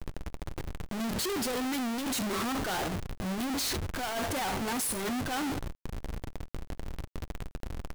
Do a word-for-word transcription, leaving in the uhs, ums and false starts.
नीचे जल में निज महाकाल, निज का अर्थ है अपना स्वयं का,